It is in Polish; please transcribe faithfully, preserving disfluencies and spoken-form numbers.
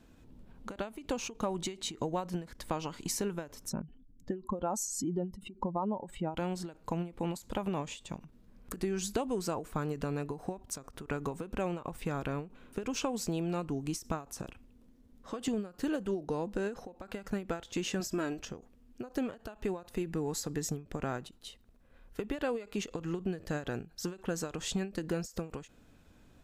Garavito szukał dzieci o ładnych twarzach i sylwetce. Tylko raz zidentyfikowano ofiarę z lekką niepełnosprawnością. Gdy już zdobył zaufanie danego chłopca, którego wybrał na ofiarę, wyruszał z nim na długi spacer. Chodził na tyle długo, by chłopak jak najbardziej się zmęczył. Na tym etapie łatwiej było sobie z nim poradzić. Wybierał jakiś odludny teren, zwykle zarośnięty gęstą rośliną.